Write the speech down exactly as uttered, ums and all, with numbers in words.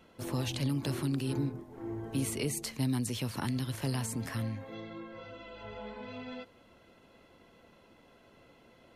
Vorstellung davon geben, wie es ist, wenn man sich auf andere verlassen kann.